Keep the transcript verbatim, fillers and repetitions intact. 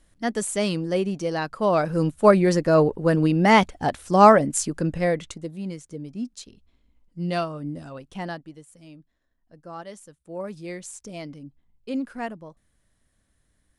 Not the same Lady Delacour whom four years ago when we met at Florence you compared to the Venus de Medici. No, no, it cannot be the same. A goddess of four years standing. Incredible.